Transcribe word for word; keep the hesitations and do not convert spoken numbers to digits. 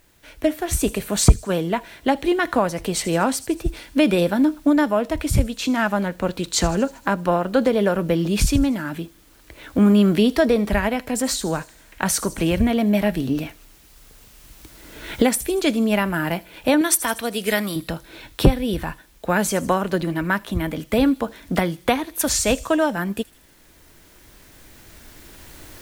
per far sì che fosse quella la prima cosa che i suoi ospiti vedevano una volta che si avvicinavano al porticciolo a bordo delle loro bellissime navi. Un invito ad entrare a casa sua, a scoprirne le meraviglie. La Sfinge di Miramare è una statua di granito che arriva, quasi a bordo di una macchina del tempo, dal terzo secolo avanti.